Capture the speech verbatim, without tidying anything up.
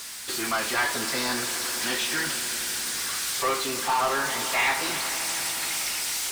Do my Jackson Tan mixture, protein powder, and caffeine.